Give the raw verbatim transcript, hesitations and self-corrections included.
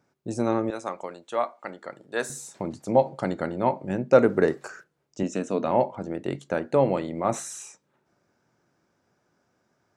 リスナーの皆さんこんにちは、カニカニです。本日もカニカニのメンタルブレイク人生相談を始めていきたいと思います。